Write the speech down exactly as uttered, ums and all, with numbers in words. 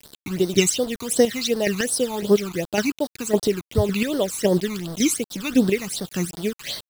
Une délégation du Conseil régional va se rendre aujourd'hui à Paris pour présenter le plan bio lancé en deux mille dix et qui va doubler la surface bio